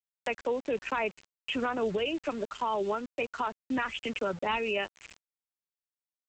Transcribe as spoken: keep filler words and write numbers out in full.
like also tried to run away from the car once their car smashed into a barrier.